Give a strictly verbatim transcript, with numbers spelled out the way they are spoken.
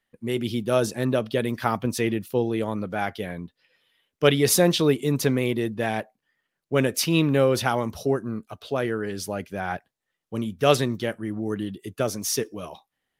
maybe he does end up getting compensated fully on the back end. But he essentially intimated that when a team knows how important a player is like that, when he doesn't get rewarded, it doesn't sit well.